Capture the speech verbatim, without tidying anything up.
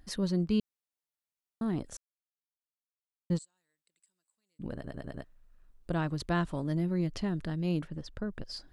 This was indeed nice. Desired to become acquainted with it, but I was baffled in every attempt I made for this purpose.